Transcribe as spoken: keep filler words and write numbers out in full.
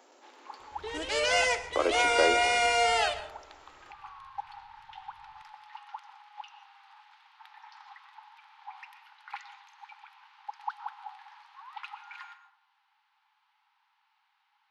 Прочитай.